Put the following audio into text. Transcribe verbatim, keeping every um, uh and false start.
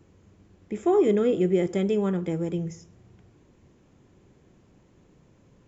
before you know it you'll be attending one of their weddings